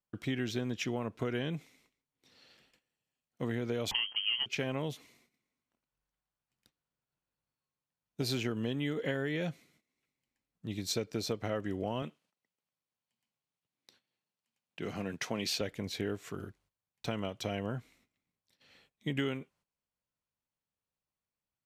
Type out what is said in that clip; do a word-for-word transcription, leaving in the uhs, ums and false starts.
repeaters in that you want to put in. Over here they also have channels. This is your menu area. You can set this up however you want. Do one hundred twenty seconds here for timeout timer. You can do an